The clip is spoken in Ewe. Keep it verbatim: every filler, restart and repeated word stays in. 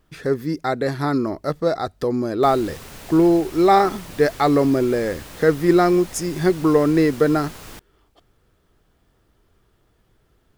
Xevi aɖe hã nɔ eƒe atɔme la le. Klo la ɖe alɔme le xevi la ŋuti hegblɔ nɛ bena